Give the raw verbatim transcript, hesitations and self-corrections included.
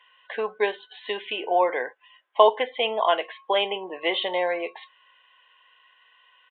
Kubra's Sufi order, focusing on explaining the visionary experience.